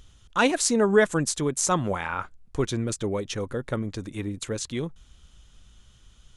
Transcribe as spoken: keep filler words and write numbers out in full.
"I have seen a reference to it somewhere," put in Mister Whitechoker, coming to the idiot's rescue.